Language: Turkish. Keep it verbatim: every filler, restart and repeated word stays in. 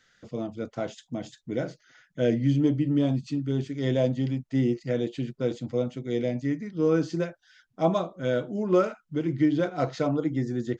falan filan taştık maçtık biraz. E, yüzme bilmeyen için böyle çok eğlenceli değil. Yani çocuklar için falan çok eğlenceli değil. Dolayısıyla ama e, Urla böyle güzel akşamları gezilecek